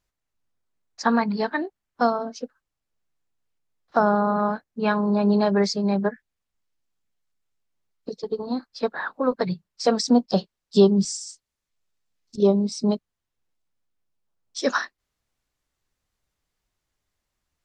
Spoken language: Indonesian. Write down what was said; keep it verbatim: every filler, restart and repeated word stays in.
Sama dia kan uh, siapa? Uh, yang nyanyi Never Say Never. Featuringnya siapa? Aku lupa deh. Sam Smith eh James James Smith siapa?